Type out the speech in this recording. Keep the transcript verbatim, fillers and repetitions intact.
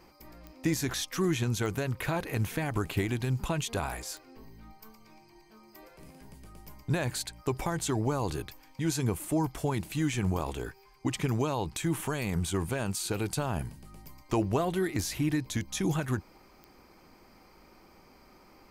These extrusions are then cut and fabricated in punch dies. Next, the parts are welded using a four-point fusion welder, which can weld two frames or vents at a time. The welder is heated to two hundred